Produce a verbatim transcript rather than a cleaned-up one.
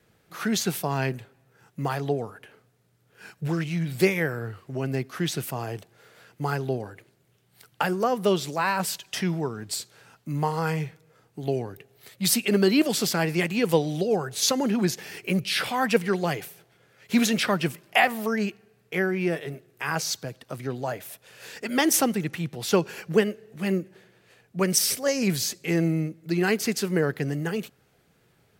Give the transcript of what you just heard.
crucified my Lord? Were you there when they crucified my Lord? I love those last two words, my Lord. You see, in a medieval society, the idea of a Lord, someone who is in charge of your life, he was in charge of every area and aspect of your life. It meant something to people. So when when when slaves in the United States of America in the nineteenth